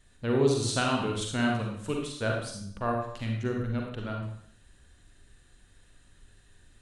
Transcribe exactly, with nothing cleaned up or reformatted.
There was a sound of scrambling footsteps, and Parker came dribbling up to them.